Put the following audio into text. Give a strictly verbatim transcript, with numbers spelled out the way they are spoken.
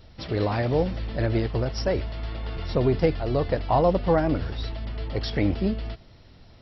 it's reliable, and a vehicle that's safe. So we take a look at all of the parameters: extreme heat,